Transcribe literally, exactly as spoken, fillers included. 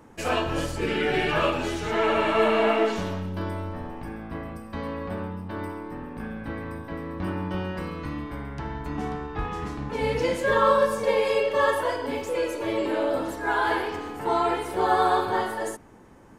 Of the Spirit of His church. It is no stained glass that makes these windows bright, for it's love that's the